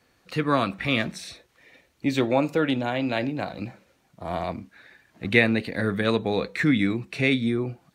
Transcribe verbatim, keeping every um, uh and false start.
Tiburon pants. These are one thirty-nine ninety-nine. Um, again, they are available at Kuiu, K U